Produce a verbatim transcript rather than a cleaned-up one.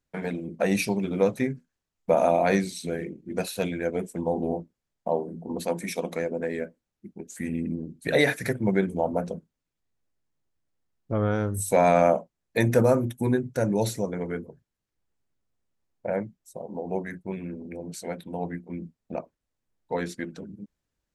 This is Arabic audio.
يعمل أي شغل دلوقتي بقى عايز يدخل اليابان في الموضوع، أو يكون مثلا في شراكة يابانية، يكون في في أي احتكاك ما بينهم عامة. تمام. فأنت بقى بتكون أنت الوصلة اللي ما بينهم، فاهم؟ فالموضوع بيكون، أنا سمعت إن هو بيكون لأ، كويس جدا.